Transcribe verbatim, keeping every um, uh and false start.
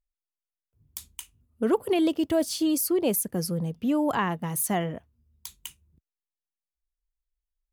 Rukunin likitoci su ne suka zo na biyu a gasar.